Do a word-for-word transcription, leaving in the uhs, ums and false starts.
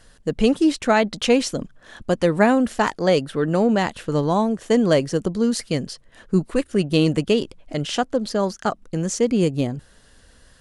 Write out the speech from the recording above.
The Pinkies tried to chase them, but their round, fat legs were no match for the long, thin legs of the Blueskins, who quickly gained the gate and shut themselves up in the city again.